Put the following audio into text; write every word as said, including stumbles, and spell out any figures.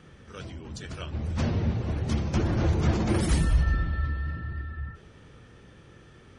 راديو تهران.